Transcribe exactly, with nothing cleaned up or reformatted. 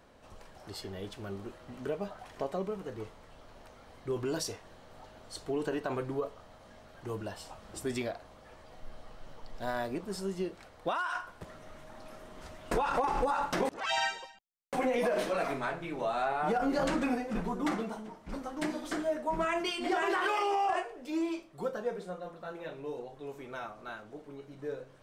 Di sini aja cuman berapa? Total berapa tadi? dua belas ya? sepuluh tadi tambah dua. dua belas. Setuju nggak? Nah, gitu setuju. Wah! Wah, wah, wah! Gua punya ide. Gua lagi mandi, Wah. Ya enggak, lu dengerin ide gua dulu, bentar. Bentar dulu, bentar sini. Gua mandi, ini ya, bentar dulu. Mandi. Gua tadi habis nonton pertandingan lu waktu lu final. Nah, gua punya ide.